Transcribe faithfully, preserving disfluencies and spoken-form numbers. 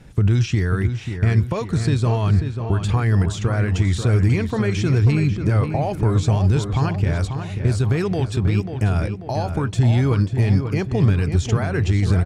Fiduciary, Fiduciary and focuses, and focuses on, on retirement strategy. So the information that he uh, offers on this podcast is available to be uh, offered to you and, and implemented the strategies and